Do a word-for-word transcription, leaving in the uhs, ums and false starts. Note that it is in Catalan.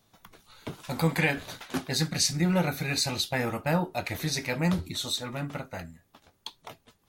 En concret, és imprescindible referir-se a l'espai europeu a què físicament i socialment pertany.